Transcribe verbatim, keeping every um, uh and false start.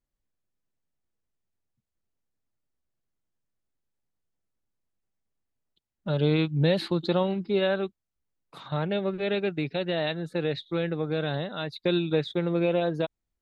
अरे मैं सोच रहा हूँ कि यार खाने वगैरह का देखा जाए यार, जैसे रेस्टोरेंट वगैरह हैं आजकल, रेस्टोरेंट वगैरह